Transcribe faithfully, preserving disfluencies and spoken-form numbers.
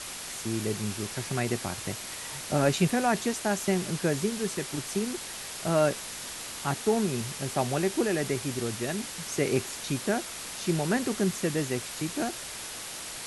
galaxiile din jur și așa mai departe. Uh, și în felul acesta, se, încălzindu-se puțin, uh, atomii sau moleculele de hidrogen se excită și în momentul când se dezexcită,